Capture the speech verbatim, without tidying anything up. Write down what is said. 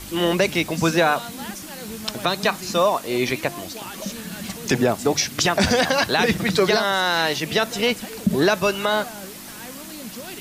Mon deck est composé à vingt cartes sorts et j'ai quatre monstres. C'est bien. Donc je suis bien. Là, j'ai bien, bien tiré la bonne main.